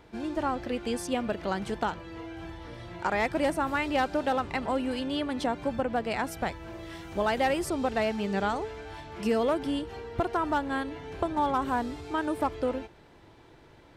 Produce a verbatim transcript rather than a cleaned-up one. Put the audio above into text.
mineral kritis yang berkelanjutan. Area kerjasama yang diatur dalam M O U ini mencakup berbagai aspek, mulai dari sumber daya mineral, geologi, pertambangan, pengolahan, manufaktur,